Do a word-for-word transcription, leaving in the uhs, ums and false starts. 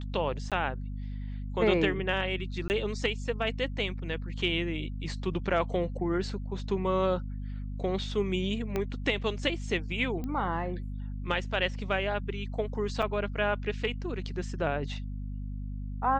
satisfatório, sabe? Quando Sei. eu terminar ele de ler, eu não sei se você vai ter tempo, né? Porque estudo para concurso costuma consumir muito tempo. Eu não sei se você viu, mas, mas parece que vai abrir concurso agora para a prefeitura aqui da cidade. Ah,